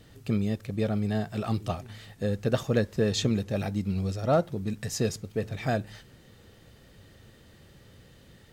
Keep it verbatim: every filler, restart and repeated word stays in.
كميات كبيرة من الأمطار. تدخلات شملت العديد من الوزارات وبالأساس بطبيعة الحال